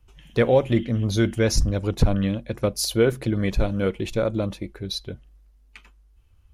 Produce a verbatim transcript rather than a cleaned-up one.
Der Ort liegt im Südwesten der Bretagne, etwa zwölf Kilometer nördlich der Atlantikküste.